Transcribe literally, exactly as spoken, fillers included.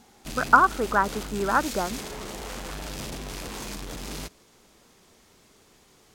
We're awfully glad to see you out again.